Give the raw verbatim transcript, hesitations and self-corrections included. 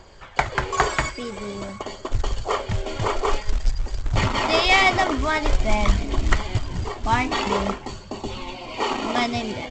Filhinho. They are the one friend. Part two. Manila.